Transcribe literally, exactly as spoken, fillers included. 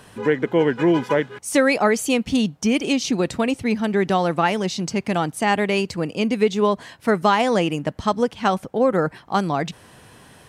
break the COVID rules, right? Surrey R C M P did issue a two thousand three hundred dollars violation ticket on Saturday to an individual for violating the public health order on large